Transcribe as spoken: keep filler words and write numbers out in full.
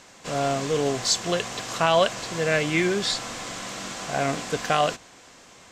uh, little split collet that I use. I don't, the collet